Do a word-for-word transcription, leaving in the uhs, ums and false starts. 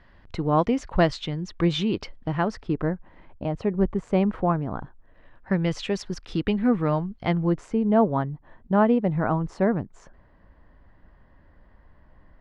To all these questions, Brigitte, the housekeeper, answered with the same formula. Her mistress was keeping her room and would see no one, not even her own servants.